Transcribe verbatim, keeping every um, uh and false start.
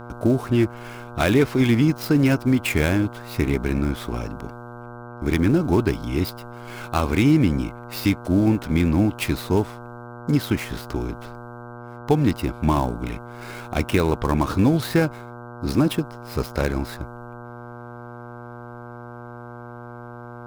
кухне, а лев и львица не отмечают серебряную свадьбу. Времена года есть, а времени, секунд, минут, часов не существует. Помните Маугли? Акела промахнулся, значит, состарился.